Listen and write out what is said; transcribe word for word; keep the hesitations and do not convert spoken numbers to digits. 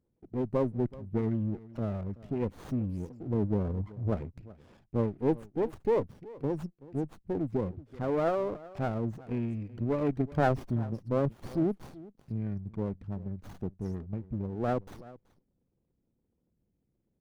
It does look very uh, K F C logo like. So it's it's good. It's it's pretty good. Hellel has a Greg costume morph suit, and Greg comments that there might be a loud